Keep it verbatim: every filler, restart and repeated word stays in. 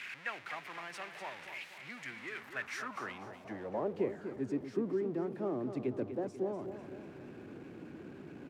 No compromise on quality. You do you. Let TruGreen do your lawn care. Visit True Green dot com to get the best lawn.